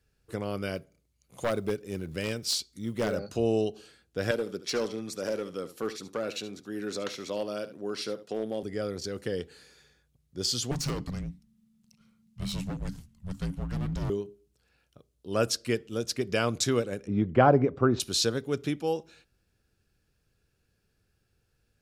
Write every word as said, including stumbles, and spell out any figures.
working on that quite a bit in advance. You got to yeah. pull the head of the children's, the head of the first impressions, greeters, ushers, all that, worship, pull them all together and say, okay, this is what's happening. This is what we, we think we're going to do. Let's get let's get down to it. And you got to get pretty specific with people.